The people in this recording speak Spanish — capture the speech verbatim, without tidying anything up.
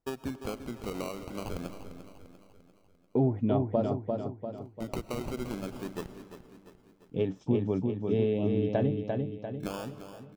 Uy, no, paso, paso, paso. El fútbol, eh, en Italia, Italia, Italia.